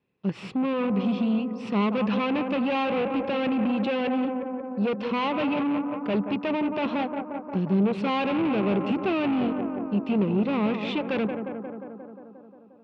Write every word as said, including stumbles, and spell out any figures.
अस्माभिः सावधानतया रोपितानि बीजानि यथा वयं कल्पितवन्तः तदनुसारं न वर्धितानि इति नैराश्यकरम्।